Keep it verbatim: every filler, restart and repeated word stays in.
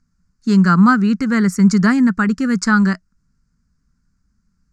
எங்க அம்மா வீட்டு வேலை செஞ்சுதான் என்ன படிக்க வச்சாங்க.